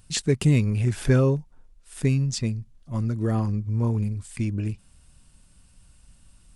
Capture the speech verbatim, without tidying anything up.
reached the king, he fell fainting on the ground, moaning feebly.